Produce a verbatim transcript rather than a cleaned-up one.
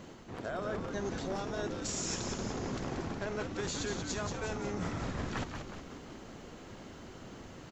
Elegant planets, and the fish are jumping.